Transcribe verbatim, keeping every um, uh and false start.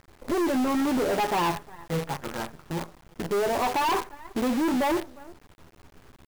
hunde nonnude e Dakar zéro O K A nde Diourbel